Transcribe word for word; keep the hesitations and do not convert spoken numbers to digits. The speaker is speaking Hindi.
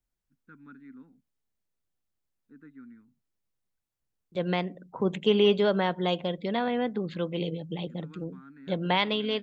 जब मर्जी लो, लेते क्यों नहीं हो? जब मैं खुद के लिए जो मैं अप्लाई करती हूँ ना, वही मैं दूसरों के लिए भी अप्लाई करती तुम्हारी हूँ। माँ ने यार जब मैं तुम्हारी नहीं माँ ले, ने